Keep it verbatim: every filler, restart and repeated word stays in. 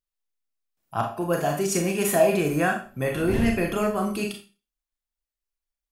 आपको बताते चले कि साइट एरिया मेट्रोविल में पेट्रोल पंप के